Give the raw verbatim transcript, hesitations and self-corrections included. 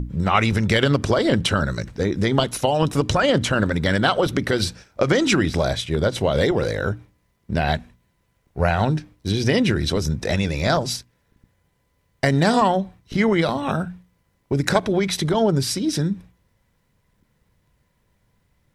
not even get in the play-in tournament. They they might fall into the play-in tournament again, and that was because of injuries last year. That's why they were there in that round. It was just injuries. It wasn't anything else. And now, here we are with a couple weeks to go in the season.